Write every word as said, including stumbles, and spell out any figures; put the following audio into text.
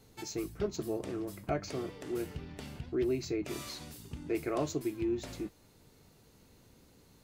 the same principle and work excellent with release agents. They can also be used to